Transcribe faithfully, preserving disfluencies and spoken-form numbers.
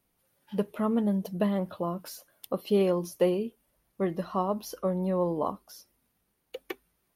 The prominent bank locks of Yale's day were the Hobbs or Newell locks.